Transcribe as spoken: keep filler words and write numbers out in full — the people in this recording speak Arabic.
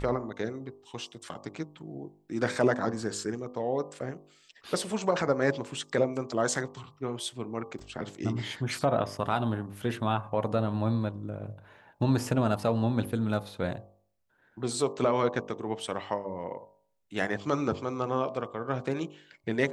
فعلا مكان بتخش تدفع تيكت ويدخلك عادي زي السينما تقعد، فاهم؟ بس ما فيهوش بقى خدمات، ما فيهوش الكلام ده. انت لو عايز حاجه بتروح تجيبها من السوبر ماركت مش عارف انا ايه. مش مش فارقه الصراحه، انا مش بيفرقش معايا الحوار ده. انا المهم ال- المهم السينما نفسها ومهم الفيلم نفسه يعني. بالظبط. لا هو كانت تجربه بصراحه، يعني اتمنى اتمنى ان انا اقدر اكررها تاني، لان هي